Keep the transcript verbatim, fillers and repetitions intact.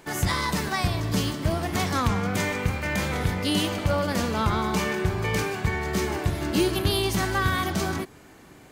The southern lanes keep moving me on, keep rolling along. You can